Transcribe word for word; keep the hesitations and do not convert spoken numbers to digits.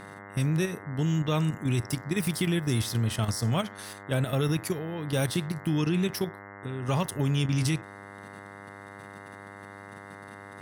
hem de bundan ürettikleri fikirleri değiştirme şansın var. Yani aradaki o gerçeklik duvarıyla çok rahat oynayabilecek